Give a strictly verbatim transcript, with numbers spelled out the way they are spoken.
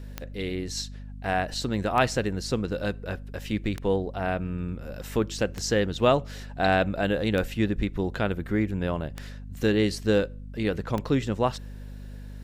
is uh, something that I said in the summer that a, a, a few people, um, Fudge said the same as well, um, and uh, you know a few other people kind of agreed with me on it. That is that you know the conclusion of last